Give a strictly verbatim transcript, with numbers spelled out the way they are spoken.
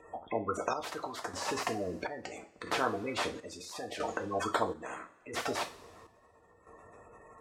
And with obstacles consistently impending, determination is essential in overcoming them. It's this